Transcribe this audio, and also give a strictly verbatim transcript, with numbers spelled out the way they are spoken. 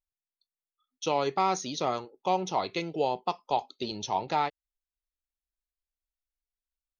在巴士上，剛才經過北角電廠街。